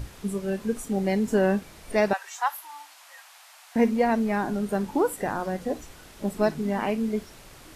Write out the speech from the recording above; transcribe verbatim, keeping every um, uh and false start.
unsere Glücksmomente selber geschaffen. Weil wir haben ja an unserem Kurs gearbeitet. Das wollten wir eigentlich